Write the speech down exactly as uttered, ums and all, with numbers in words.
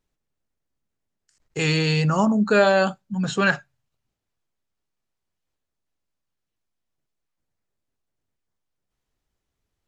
Eh, no, nunca, no me suena.